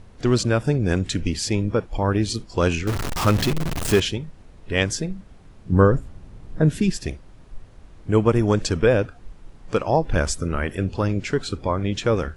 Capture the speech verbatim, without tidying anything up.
There was nothing then to be seen but parties of pleasure, hunting, fishing, dancing, mirth, and feasting. Nobody went to bed, but all passed the night in playing tricks upon each other.